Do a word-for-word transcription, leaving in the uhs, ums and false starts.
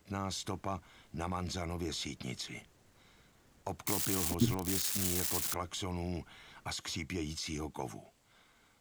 Četná stopa na Manzanově sítnici. Obklopil ho zlověstný jekot klaxonů a skřípějícího kovu.